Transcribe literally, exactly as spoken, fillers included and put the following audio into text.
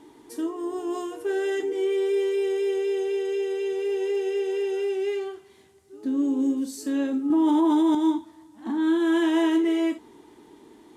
tout venir doucement.